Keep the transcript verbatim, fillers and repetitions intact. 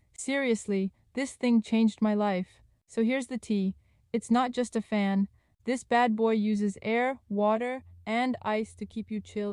Seriously, this thing changed my life. So here's the tea. It's not just a fan. This bad boy uses air, water, and ice to keep you chill